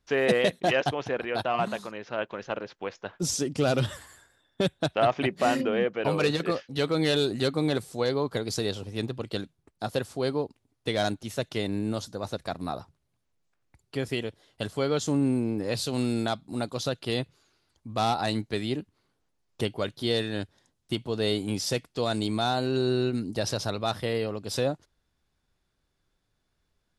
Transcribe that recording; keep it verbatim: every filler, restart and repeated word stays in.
Sí, ya es como se rió Tabata con esa, con esa respuesta. Sí, claro. Estaba flipando, eh, pero Hombre, yo con, es- yo con el, yo con el fuego creo que sería suficiente porque el hacer fuego te garantiza que no se te va a acercar nada. Quiero decir, el fuego es un, es una, una cosa que va a impedir que cualquier tipo de insecto, animal, ya sea salvaje o lo que sea,